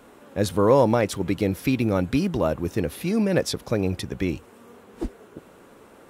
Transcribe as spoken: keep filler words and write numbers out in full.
as varroa mites will begin feeding on bee blood within a few minutes of clinging to the bee.